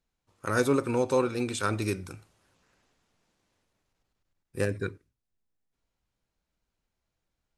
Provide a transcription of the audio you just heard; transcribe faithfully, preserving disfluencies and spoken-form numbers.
انا عايز اقول لك ان هو طور الانجليش عندي جدا. يعني انت